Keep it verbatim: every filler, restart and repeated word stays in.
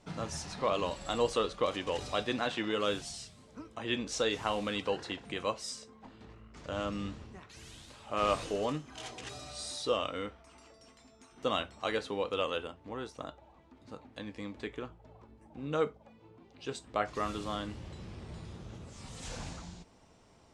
That's, that's quite a lot, and also it's quite a few bolts. I didn't actually realise, I didn't say how many bolts he'd give us um, per horn, so, don't know, I guess we'll work that out later. What is that? Is that anything in particular? Nope, just background design.